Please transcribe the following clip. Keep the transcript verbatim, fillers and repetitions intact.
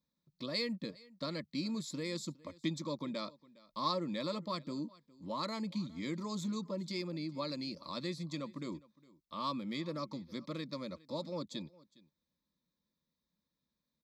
Client తన team శ్రేయస్సు పట్టించుకోకుండా ఆరు నెలల పాటు వారానికి ఏడు రోజులు పనిచేయమని వాళ్ళని ఆదేశించినప్పుడు ఆమె మీద నాకు విపరీతమైన కోపం వచ్చింది.